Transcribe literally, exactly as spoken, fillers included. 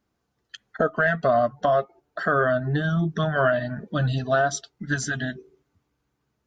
Her grandpa bought her a new boomerang when he last visited.